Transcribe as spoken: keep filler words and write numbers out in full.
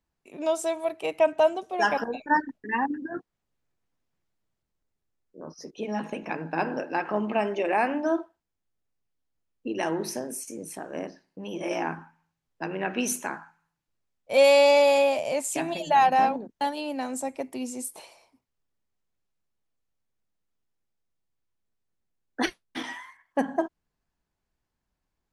No sé por qué cantando, pero La cantando. compran llorando. No sé quién la hace cantando. La compran llorando y la usan sin saber. Ni idea. Dame una pista. Eh, es ¿Qué hacen similar a una cantando? adivinanza que tú hiciste.